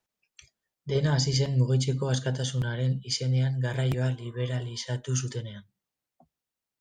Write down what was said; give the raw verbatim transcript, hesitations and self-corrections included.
Dena hasi zen mugitzeko askatasunaren izenean garraioa liberalizatu zutenean.